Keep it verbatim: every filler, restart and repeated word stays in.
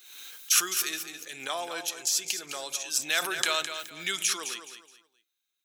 Truth is, and knowledge and seeking of knowledge is never done neutrally.